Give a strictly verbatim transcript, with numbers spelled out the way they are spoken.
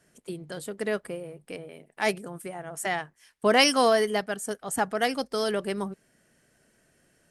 distinto. Yo creo que, que hay que confiar. O sea, por algo la persona, o sea, por algo todo lo que hemos